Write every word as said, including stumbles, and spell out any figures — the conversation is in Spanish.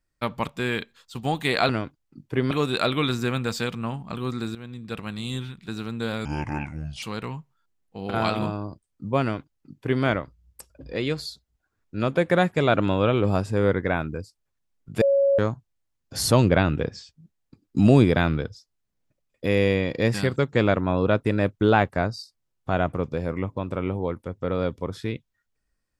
Aparte, supongo que algo, Bueno, primero, algo, de- algo les deben de hacer, ¿no? Algo les deben intervenir, les deben de dar algún suero o algo. bueno, primero, ellos, no te creas que la armadura los hace ver grandes. De hecho, son grandes, muy grandes. Eh, es Ya. cierto que la armadura tiene placas para protegerlos contra los golpes, pero de por sí.